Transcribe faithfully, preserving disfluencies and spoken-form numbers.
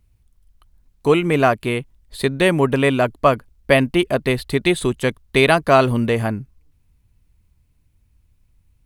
ਕੁੱਲ ਮਿਲਾ ਕੇ ਸਿੱਧੇ ਮੁੱਢਲੇ ਲਗਭਗ ਪੈਂਤੀ ਅਤੇ ਸਥਿਤੀ ਸੂਚਕ ਤੇਰਾਂ ਕਾਲ ਹੁੰਦੇ ਹਨ।